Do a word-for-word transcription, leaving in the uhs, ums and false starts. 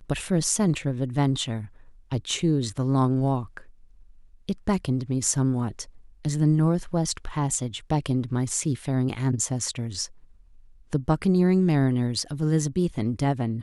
but for a center of adventure, I choose the long walk. It beckoned me somewhat, as the Northwest Passage beckoned my seafaring ancestors, the buccaneering mariners of Elizabethan Devon,